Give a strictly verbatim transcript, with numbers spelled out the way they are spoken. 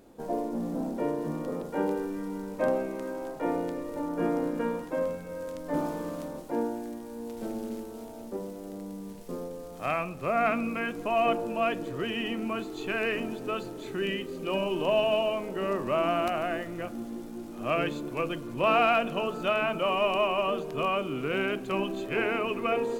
And then methought my dream was changed, the streets no longer rang. Hushed were the glad hosannas, the little children